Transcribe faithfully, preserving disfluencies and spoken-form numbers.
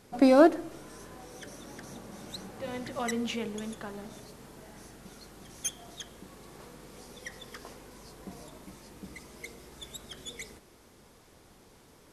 appeared? Turned orange yellow in color.